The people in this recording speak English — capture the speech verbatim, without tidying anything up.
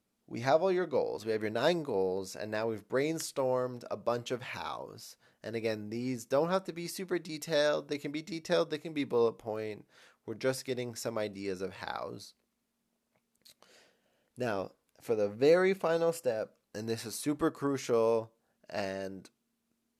we have all your goals. We have your nine goals, and now we've brainstormed a bunch of hows. And again, these don't have to be super detailed. They can be detailed. They can be bullet point. We're just getting some ideas of hows. Now, for the very final step, and this is super crucial, and